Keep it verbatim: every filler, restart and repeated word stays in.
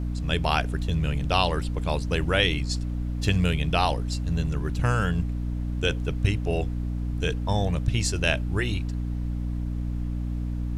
and they buy it for ten million dollars because they raised ten million dollars. And then the return that the people that own a piece of that REIT